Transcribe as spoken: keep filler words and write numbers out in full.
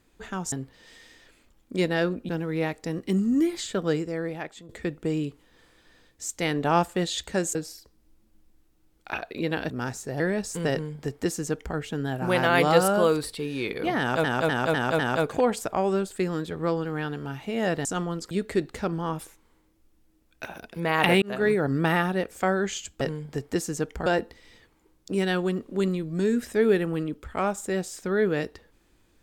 house, and you know, you're going to react. And initially their reaction could be standoffish because, uh, you know, my serious mm-hmm. that, that this is a person that when I When I disclose to you. Yeah. Oh, now, oh, now, oh, now, oh, now, okay. Of course, all those feelings are rolling around in my head, and someone's, you could come off uh, mad angry or mad at first, but mm. that this is a person. But, you know, when, when you move through it and when you process through it,